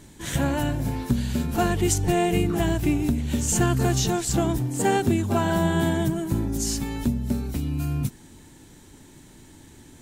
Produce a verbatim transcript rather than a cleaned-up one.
Disperi navi, saka qërstron të bihuan